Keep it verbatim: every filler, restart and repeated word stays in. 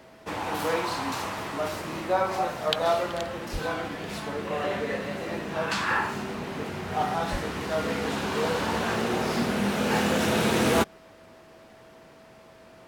Must the government, our government is government is going to get it and help us to government to do it.